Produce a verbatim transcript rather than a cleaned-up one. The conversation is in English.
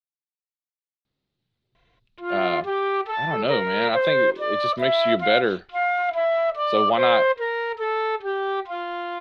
Uh, I don't know, man. I think it, it just makes you better. So why not